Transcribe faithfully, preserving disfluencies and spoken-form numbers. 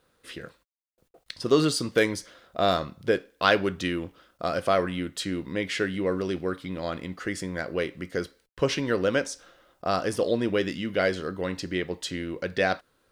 here. So those are some things um, that I would do uh, if I were you, to make sure you are really working on increasing that weight, because pushing your limits uh, is the only way that you guys are going to be able to adapt